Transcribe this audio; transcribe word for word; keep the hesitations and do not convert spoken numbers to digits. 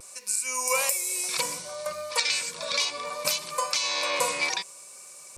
It's away.